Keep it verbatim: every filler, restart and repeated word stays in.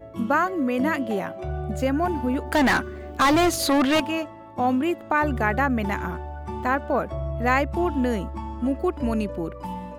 ᱵᱟᱝ ᱢᱮᱱᱟᱜ ᱜᱮᱭᱟ ᱡᱮᱢᱚᱱ ᱦᱩᱭᱩᱜ ᱠᱟᱱᱟ ᱟᱞᱮ ᱥᱩᱨ ᱨᱮᱜᱮ ᱚᱢᱨᱤᱛᱯᱟᱞ ᱜᱟᱰᱟ ᱢᱮᱱᱟᱜᱼᱟ, ᱛᱟᱨᱯᱚᱨ ᱨᱟᱭᱯᱩᱨ ᱱᱟᱹᱭ, ᱢᱩᱠᱩᱴᱢᱚᱱᱤᱯᱩᱨ᱾